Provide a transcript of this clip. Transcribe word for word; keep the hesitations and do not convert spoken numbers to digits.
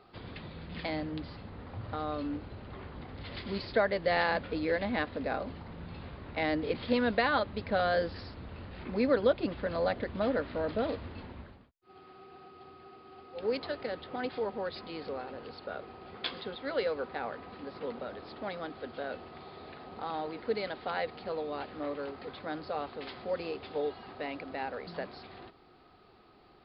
And um, we started that a year and a half ago. And it came about because we were looking for an electric motor for our boat. We took a twenty-four horse diesel out of this boat, which was really overpowered for this little boat. It's a twenty-one foot boat. Uh, we put in a five kilowatt motor, which runs off of a forty-eight volt bank of batteries. That's